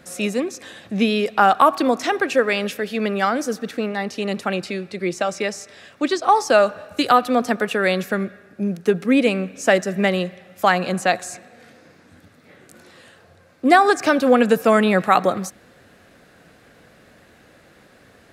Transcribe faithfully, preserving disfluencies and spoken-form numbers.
seasons. The uh, optimal temperature range for human yawns is between nineteen and twenty-two degrees Celsius, which is also the optimal temperature range for the breeding sites of many flying insects. Now let's come to one of the thornier problems.